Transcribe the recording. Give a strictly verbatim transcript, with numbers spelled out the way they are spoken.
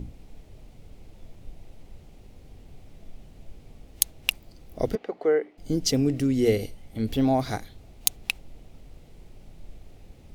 Opepekwer nchemudu ye mpem oha.